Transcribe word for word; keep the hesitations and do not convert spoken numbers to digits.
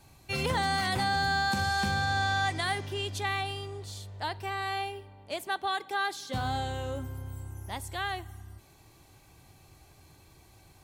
Hello, no key change. Okay, it's my podcast show. Let's go.